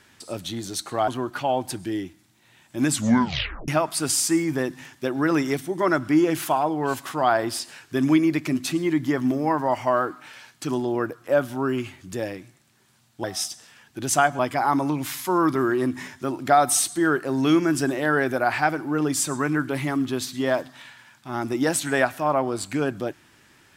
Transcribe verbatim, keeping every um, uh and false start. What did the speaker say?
of Jesus Christ. We're called to be. And this helps us see that, that really if we're going to be a follower of Christ, then we need to continue to give more of our heart to the Lord every day. The disciple, like I'm a little further in the, God's Spirit illumines an area that I haven't really surrendered to Him just yet. Um, that yesterday I thought I was good, but